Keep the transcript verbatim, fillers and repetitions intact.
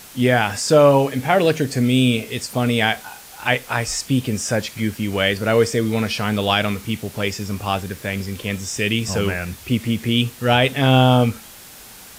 Yeah. So Empowered Electric, to me, it's funny. I, I, I speak in such goofy ways, but I always say we want to shine the light on the people, places, and positive things in Kansas City. So oh, man. P P P, right? Um,